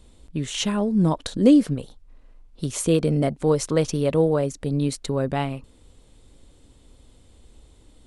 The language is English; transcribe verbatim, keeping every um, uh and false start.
"You shall not leave me," he said in that voice Letty had always been used to obey.